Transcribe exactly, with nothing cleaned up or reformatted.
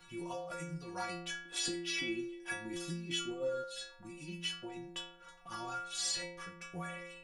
"You are in the right," said she, and with these words we each went our separate way.